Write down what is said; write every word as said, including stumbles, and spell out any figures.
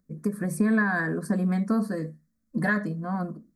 te ofrecían la- los alimentos eh, gratis, ¿no?